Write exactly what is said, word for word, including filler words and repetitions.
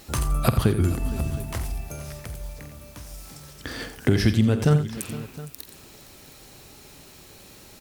après eux. Le jeudi matin,